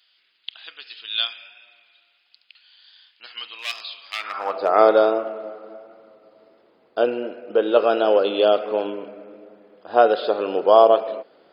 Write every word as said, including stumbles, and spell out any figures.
أحبتي في الله، نحمد الله سبحانه وتعالى أن بلغنا وإياكم هذا الشهر المبارك